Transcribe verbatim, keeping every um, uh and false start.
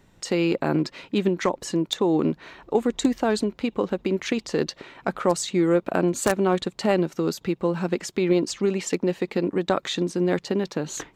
and even drops in tone. Over two thousand people have been treated across Europe, and seven out of ten of those people have experienced really significant reductions in their tinnitus.